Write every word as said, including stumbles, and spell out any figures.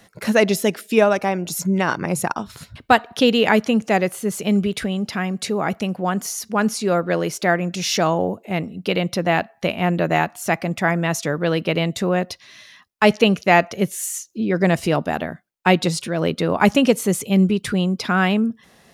because I just like feel like I'm just not myself. But Katie, I think that it's this in-between time too. I think once once you're really starting to show and get into that, the end of that second trimester, really get into it, I think that it's, you're going to feel better. I just really do. I think it's this in-between time